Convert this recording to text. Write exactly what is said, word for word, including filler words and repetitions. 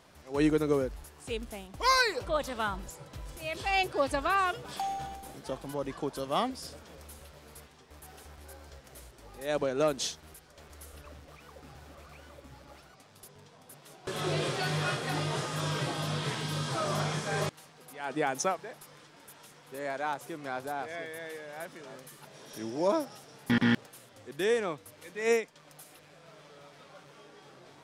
What are you going to go with? Same thing. Hey! Coat of arms. Same thing, coat of arms. You talking about the coat of arms? Yeah, boy, lunch. Yeah, the answer up there? Yeah, that's him, that's him. Yeah, yeah, yeah, I feel it. You what? You did, you know? You did.